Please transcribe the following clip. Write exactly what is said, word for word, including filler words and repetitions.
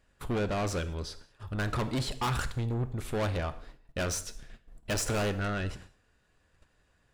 früher da sein muss. Und dann komme ich acht Minuten vorher erst, erst rein. Ne? Ich,